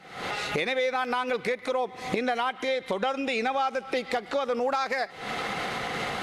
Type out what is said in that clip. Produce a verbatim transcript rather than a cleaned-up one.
எனவேதான் நாங்கள் கேட்கிறோம், இந்த நாட்டிலே தொடர்ந்து இனவாதத்தை கக்குவதனூடாக